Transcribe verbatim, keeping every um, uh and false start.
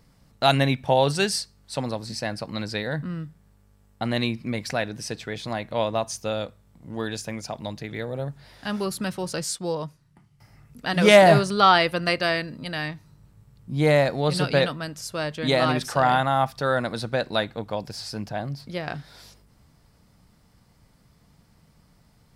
And then he pauses. Someone's obviously saying something in his ear. Mm. And then he makes light of the situation, like, oh, that's the weirdest thing that's happened on T V or whatever. And Will Smith also swore. And it, yeah. was, it was live, and they don't, you know. Yeah, it was you're not, a bit. You're not meant to swear during yeah, live. Yeah, and he was so. crying after, and it was a bit like, oh, God, this is intense. Yeah.